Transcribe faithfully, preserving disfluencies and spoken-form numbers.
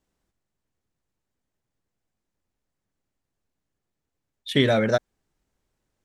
Sí, la verdad.